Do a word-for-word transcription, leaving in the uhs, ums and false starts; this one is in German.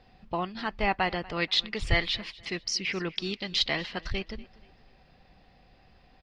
Bonn hatte er bei der Deutschen Gesellschaft für Psychologie den stellv.